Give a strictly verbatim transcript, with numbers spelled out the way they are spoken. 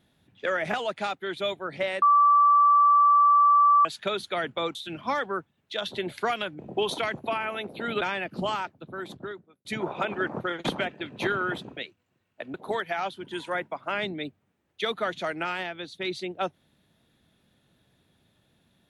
There are helicopters overhead, Coast Guard boats in harbor just in front of me. We'll start filing through the nine o'clock, the first group of two hundred prospective jurors. Me. At the courthouse, which is right behind me, Dzhokhar Tsarnaev is facing a